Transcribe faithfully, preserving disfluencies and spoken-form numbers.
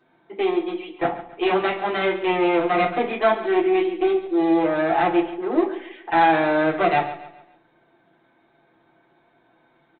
C'était il y a dix-huit ans. Et on, a, on, avait, on a la présidente de l'U E J B qui est euh, avec nous. Euh, voilà.